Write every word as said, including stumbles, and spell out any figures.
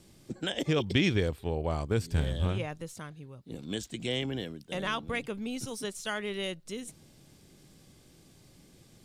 He'll be there for a while this time, yeah. huh? Yeah, this time he will. Yeah, missed the game and everything. An outbreak of measles that started at Disney.